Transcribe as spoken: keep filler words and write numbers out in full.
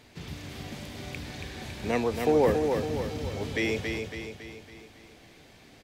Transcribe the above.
Number four will be